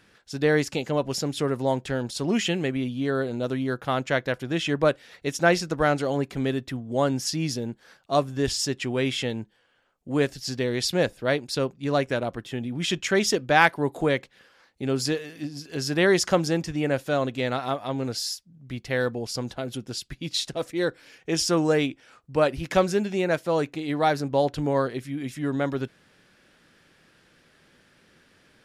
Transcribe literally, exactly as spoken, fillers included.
Za'Darius can't come up with some sort of long-term solution, maybe a year, another year contract after this year. But it's nice that the Browns are only committed to one season of this situation with Za'Darius Smith, right? So you like that opportunity. We should trace it back real quick. You know, Z- Za'Darius comes into the N F L, and again, I, I'm going to be terrible sometimes with the speech stuff here. It's so late, but he comes into the N F L. He, he arrives in Baltimore. If you if you remember the